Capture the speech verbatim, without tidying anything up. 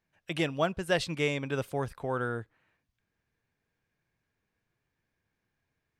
Again, one possession game into the fourth quarter.